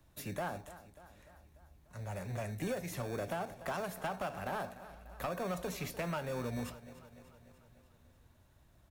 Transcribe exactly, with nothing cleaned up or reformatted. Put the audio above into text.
amb garanties i seguretat cal estar preparat. Cal que el nostre sistema neuromuscular